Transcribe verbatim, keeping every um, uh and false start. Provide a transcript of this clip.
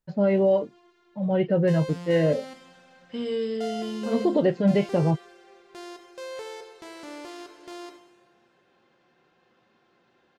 野菜はあまり食べなくて、へあの、え。外で摘んできたば